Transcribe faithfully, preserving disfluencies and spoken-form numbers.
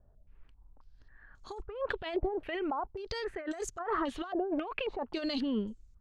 હું pink panther ફિલ્મમાં Peter sellers પર હસવાનું રોકી શક્યો નહીં.